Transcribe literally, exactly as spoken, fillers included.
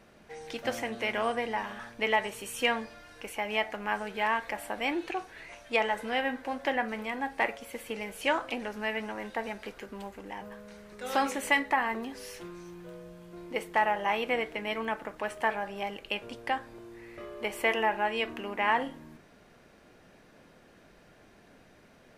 Quito se enteró de la, de la decisión que se había tomado ya a casa adentro, y a las nueve en punto de la mañana Tarqui se silenció en los nueve noventa de amplitud modulada. Son sesenta años de estar al aire, de tener una propuesta radial ética, de ser la radio plural,